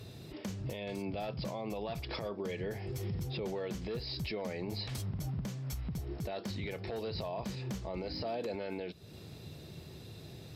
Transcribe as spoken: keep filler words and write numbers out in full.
and that's on the left carburetor. So where this joins, that's, you're going to pull this off on this side, and then there's